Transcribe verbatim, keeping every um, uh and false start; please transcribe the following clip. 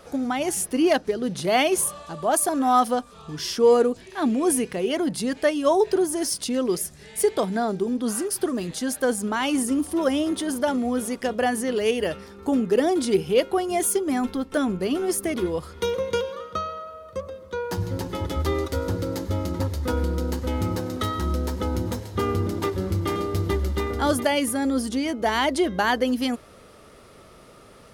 Com maestria pelo jazz, a bossa nova, o choro, a música erudita e outros estilos, se tornando um dos instrumentistas mais influentes da música brasileira, com grande reconhecimento também no exterior. Aos dez anos de idade, Baden venceu